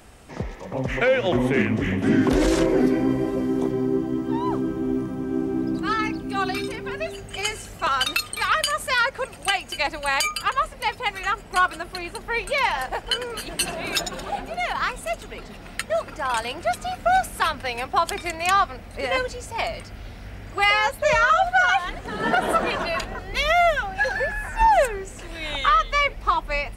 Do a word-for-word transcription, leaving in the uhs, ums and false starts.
Schnell aufsehen. My golly, Tipper, this is fun. Yeah, I must say I couldn't wait to get away. I must have left Henry enough grub in the freezer for a year. You know, I said to Richard, look, darling, just defrost something and pop it in the oven. Yeah. You know what he said? Where's the oven? Richard, no, you're so sweet. Aren't they poppets?